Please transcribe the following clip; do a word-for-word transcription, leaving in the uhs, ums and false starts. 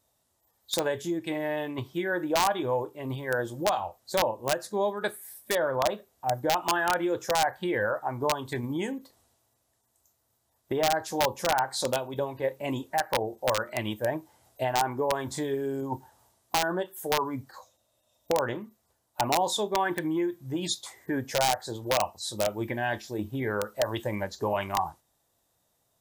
so that you can hear the audio in here as well. So let's go over to Fairlight. I've got my audio track here. I'm going to mute the actual track so that we don't get any echo or anything. And I'm going to arm it for recording. I'm also going to mute these two tracks as well so that we can actually hear everything that's going on.